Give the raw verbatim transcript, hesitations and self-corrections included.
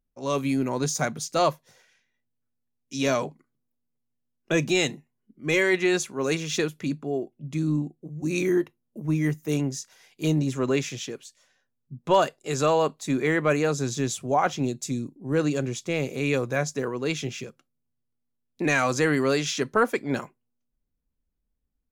I love you and all this type of stuff. Yo, again, marriages, relationships, people do weird, weird things in these relationships. But it's all up to everybody else that's just watching it to really understand, hey, yo, that's their relationship. Now, is every relationship perfect? No.